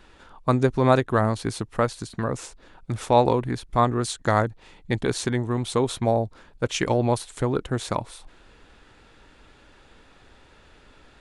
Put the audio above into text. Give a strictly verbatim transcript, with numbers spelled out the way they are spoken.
On diplomatic grounds he suppressed his mirth, and followed his ponderous guide into a sitting room so small that she almost filled it herself.